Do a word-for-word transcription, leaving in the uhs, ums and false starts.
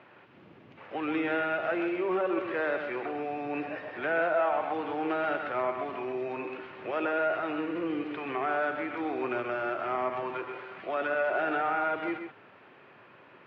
قل يا أيها الكافرون لا أعبد ما تعبدون ولا أنتم عابدون ما أعبد ولا أنا عابد